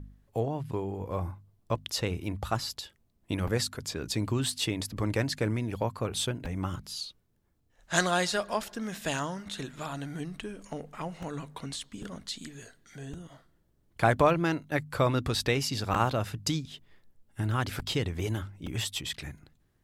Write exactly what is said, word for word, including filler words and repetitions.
overvåge og optage en præst i Nordvestkvarteret til en gudstjeneste på en ganske almindelig rockhold søndag i marts. Han rejser ofte med færgen til Warnemünde og afholder konspirative møder. Kai Bollmann er kommet på Stasis radar, fordi han har de forkerte venner i Østtyskland.